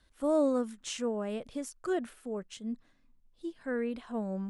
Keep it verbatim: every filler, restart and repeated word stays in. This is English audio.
Full of joy at his good fortune, he hurried home.